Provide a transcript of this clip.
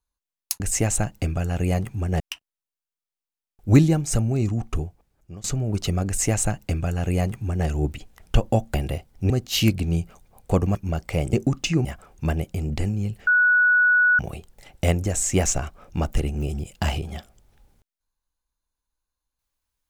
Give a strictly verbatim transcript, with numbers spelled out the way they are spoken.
siasa e mbalariany mana. William Samuel Ruto nosomo weche mag siasa e mbalariany ma Nairobi. To okende ni machiegni kod ma Kenya e utiyo mane en Daniel Moi. En ja siasa ma tere ng'enye ahinya.